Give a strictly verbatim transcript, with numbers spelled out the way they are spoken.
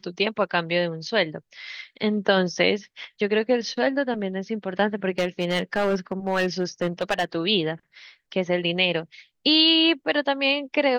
tu tiempo a cambio de un sueldo. Entonces, yo creo que el sueldo también es importante porque al fin y al cabo es como el sustento para tu vida, que es el dinero. Y, pero también creo